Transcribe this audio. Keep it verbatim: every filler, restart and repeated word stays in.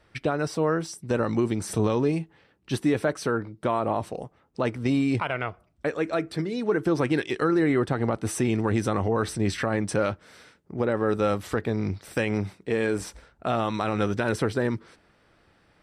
dinosaurs that are moving slowly, just the effects are god awful. Like the I don't know. Like like to me, what it feels like. You know, earlier you were talking about the scene where he's on a horse and he's trying to whatever the frickin' thing is. Um, I don't know the dinosaur's name.